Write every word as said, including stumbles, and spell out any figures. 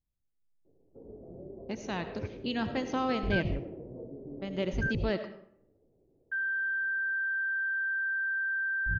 Exacto. ¿Y no has pensado venderlo? Vender ese tipo de...